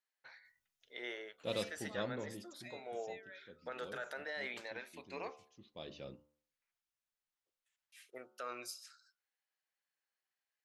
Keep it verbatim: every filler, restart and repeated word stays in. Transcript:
Eh, Da ¿cómo es das que se Programm llaman noch nicht estos? Como hundertprozentig cuando fertig läuft, tratan de adivinar el versucht futuro. regelmäßig zu speichern. Entonces,